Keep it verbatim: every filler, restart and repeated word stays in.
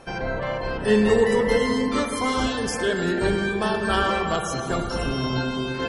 In Not und in Gefahr ist er mir immer nah, was ich auch tue.